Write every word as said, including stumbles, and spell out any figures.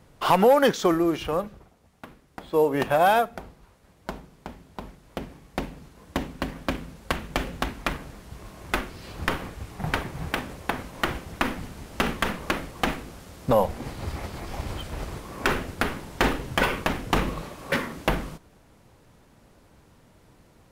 harmonic solution. So we have no.